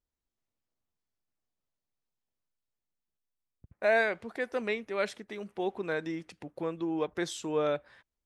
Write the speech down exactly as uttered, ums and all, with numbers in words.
É, porque também eu acho que tem um pouco, né, de tipo, quando a pessoa